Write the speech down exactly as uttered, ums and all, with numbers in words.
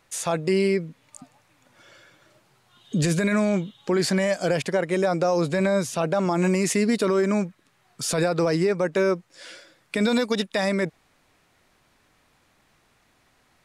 ਸਾਡੀ ਜਿਸ ਦਿਨ ਇਹਨੂੰ ਪੁਲਿਸ ਨੇ ਅਰੈਸਟ ਕਰਕੇ ਲਿਆਂਦਾ ਉਸ ਦਿਨ ਸਾਡਾ ਮਨ ਨਹੀਂ ਸੀ ਵੀ ਚਲੋ ਇਹਨੂੰ ਸਜ਼ਾ ਦਵਾਈਏ, ਬਟ ਕਹਿੰਦੇ ਹੁੰਦੇ ਕੁਝ ਟਾਈਮ